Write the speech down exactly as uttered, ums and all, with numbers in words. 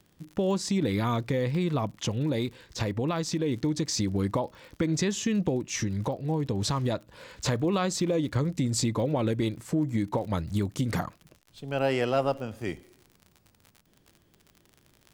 波斯尼亞嘅希臘總理齊保拉斯呢亦都即時回國，並且宣布全國哀悼三日。齊保拉斯呢亦喺電視講話裏邊呼籲國民要堅強。